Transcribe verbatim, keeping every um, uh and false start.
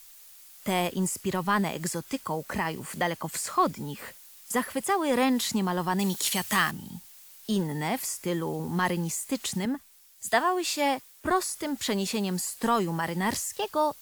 Te inspirowane egzotyką krajów dalekowschodnich zachwycały ręcznie malowanymi kwiatami. Inne w stylu marynistycznym zdawały się prostym przeniesieniem stroju marynarskiego